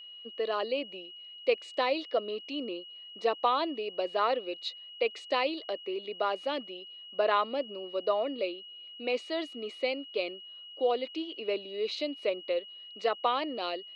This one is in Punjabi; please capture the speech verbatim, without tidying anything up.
ਮੰਤਰਾਲੇ ਦੀ ਟੈਕਸਟਾਈਲ ਕਮੇਟੀ ਨੇ ਜਾਪਾਨ ਦੇ ਬਾਜ਼ਾਰ ਵਿੱਚ ਟੈਕਸਟਾਈਲ ਅਤੇ ਲਿਬਾਸਾਂ ਦੀ ਬਰਾਮਦ ਨੂੰ ਵਧਾਉਣ ਲਈ ਮੈਸਰਜ਼ ਨਿਸੇਨ ਕੇਨ ਕੁਆਲਿਟੀ ਇਵੈਲੂਏਸ਼ਨ ਸੈਂਟਰ, ਜਾਪਾਨ ਨਾਲ